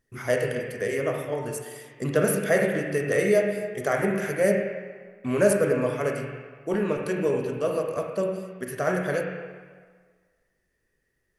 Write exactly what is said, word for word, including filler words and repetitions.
في حياتك الابتدائية لأ خالص، أنت بس في حياتك الابتدائية اتعلمت حاجات مناسبة للمرحلة دي، كل ما بتكبر وتتدرج أكتر بتتعلم حاجات